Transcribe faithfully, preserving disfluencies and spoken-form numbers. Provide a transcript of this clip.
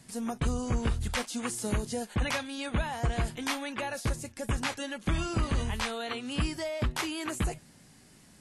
In my cool, you got you a soldier, and I got me a rider, and you ain't gotta stress it, cause there's nothing to prove. I know it ain't easy being a sec